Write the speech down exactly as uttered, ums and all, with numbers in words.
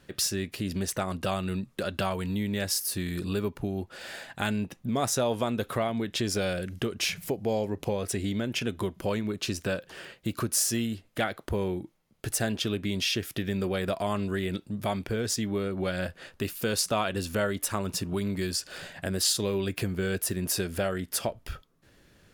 Leipzig. He's missed out on Darwin, Darwin Núñez to Liverpool. And Marcel van der Kram, which is a Dutch football reporter, he mentioned a good point, which is that he could see Gakpo potentially being shifted in the way that Henry and Van Persie were, where they first started as very talented wingers and they're slowly converted into very top